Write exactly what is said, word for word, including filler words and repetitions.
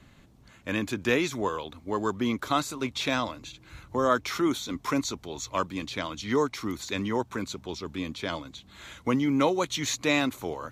And in today's world, where we're being constantly challenged, where our truths and principles are being challenged, your truths and your principles are being challenged, when you know what you stand for,